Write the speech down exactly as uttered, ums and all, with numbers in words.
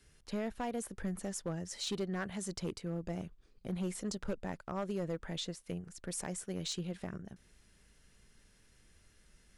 Terrified as the princess was, she did not hesitate to obey, and hastened to put back all the other precious things precisely as she had found them.